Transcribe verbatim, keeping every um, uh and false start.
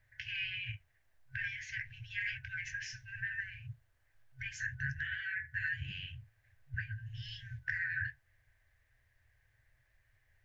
que vaya a ser mi viaje por esa zona de, de Santa Marta, de Huelva,